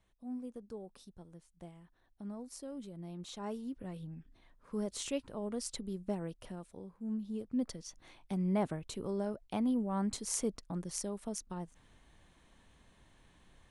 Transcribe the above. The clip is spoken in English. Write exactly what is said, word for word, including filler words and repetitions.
Only the doorkeeper lived there, an old soldier named Shaykh Ibrahim, who had strict orders to be very careful whom he admitted, and never to allow anyone to sit on the sofas by them.